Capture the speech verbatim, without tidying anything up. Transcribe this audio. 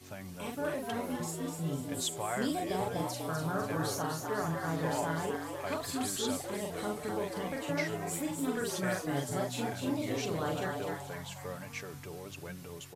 thing that uh, inspired me. That's firmer or softer on either side. Helps you sleep at a comfortable temperature. Sleep Number smart beds let you individualize your things, furniture, doors, windows.